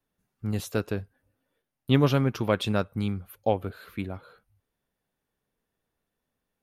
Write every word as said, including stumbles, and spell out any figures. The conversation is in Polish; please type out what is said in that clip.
Niestety, nie możemy czuwać nad nim w owych chwilach